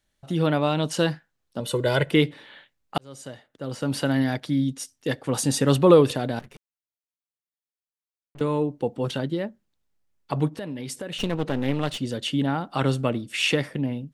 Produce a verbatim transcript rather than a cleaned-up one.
Týho na Vánoce, tam jsou dárky a zase ptal jsem se na nějaký, jak vlastně si rozbalujou třeba dárky. Jdou po pořadě a buď ten nejstarší nebo ten nejmladší začíná a rozbalí všechny